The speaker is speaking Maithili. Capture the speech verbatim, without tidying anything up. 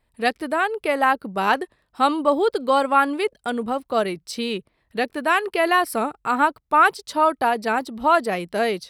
रक्तदान कयलाक बाद हम बहुत गौरवान्वित अनुभव करैत छी, रक्तदान कयलासँ अहाँक पाँच छओटा जाँच भऽ जाइत अछि।